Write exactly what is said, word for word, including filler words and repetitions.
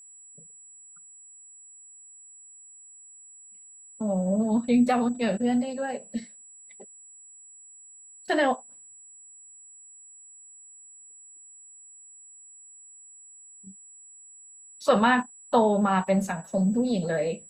โอ้โฮยังจำวันเกิดเพื่อนได้ด้วยแสดงวส่วนมากโตมาเป็นสังคมผู้หญิงเลย